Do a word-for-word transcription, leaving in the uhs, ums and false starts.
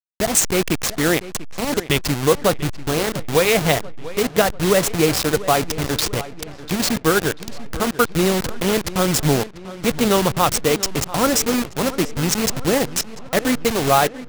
Best Steak Experience. It makes you look like you planned way ahead. They've got U S D A certified tender steak, juicy burgers, comfort meals, and tons more. Gifting Omaha steaks is honestly one of the easiest wins. Everything arrives